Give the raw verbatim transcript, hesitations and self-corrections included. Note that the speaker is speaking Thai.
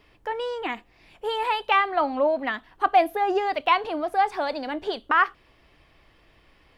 ก็นี่ไงพี่ให้แก้มลงรูปนะพอเป็นเสื้อยืดแต่แก้มพิมพ์ว่าเสื้อเชิ้ตอย่างนี้มันผิดปะ